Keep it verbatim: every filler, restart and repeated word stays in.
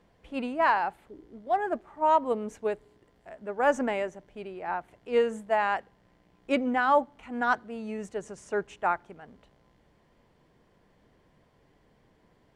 P D F, one of the problems with the resume as a P D F is that it now cannot be used as a search document.